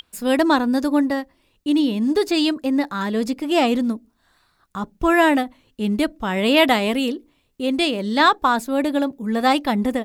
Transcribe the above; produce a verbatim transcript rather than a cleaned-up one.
Password മറന്നതുകൊണ്ട് ഇനി എന്തു ചെയ്യും എന്ന് ആലോചിക്കുകയായിരുന്നു. അപ്പോഴാണ് എന്റെ പഴയ ഡയറിയിൽ എന്റെ എല്ലാ പാസ്വേഡുകളും ഉള്ളതായി കണ്ടത്.